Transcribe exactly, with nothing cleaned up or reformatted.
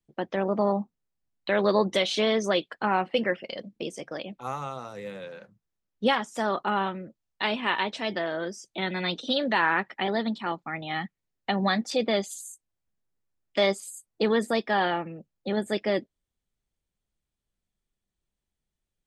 but they're little they're little dishes like uh finger food basically. Ah, yeah, yeah, yeah. Yeah, so um I had I tried those and then I came back. I live in California. I went to this this it was like um it was like a